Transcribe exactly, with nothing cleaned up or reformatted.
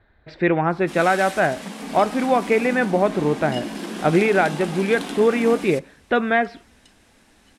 फिर वहाँ से चला जाता है और फिर वो अकेले में बहुत रोता है। अगली रात जब जूलियट सो रही होती है तब मैक्स